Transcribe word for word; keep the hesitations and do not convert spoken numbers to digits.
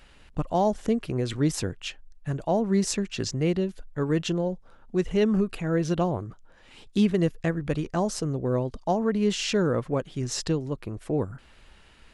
But all thinking is research, and all research is native, original, with him who carries it on, even if everybody else in the world already is sure of what he is still looking for.